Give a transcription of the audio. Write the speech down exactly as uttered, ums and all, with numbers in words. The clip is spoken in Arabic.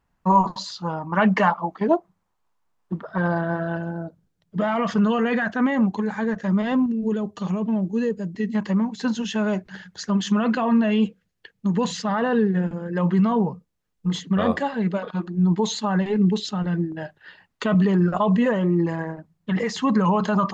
خلاص آه، مرجع او كده، يبقى يبقى يعرف ان هو راجع تمام وكل حاجه تمام، ولو الكهرباء موجوده يبقى الدنيا تمام والسنسور شغال. بس لو مش مرجع قلنا ايه؟ نبص على ال- لو بينور مش اه. مرجع، يبقى نبص على ايه؟ نبص على الكابل الابيض ال- الاسود اللي هو تلاتة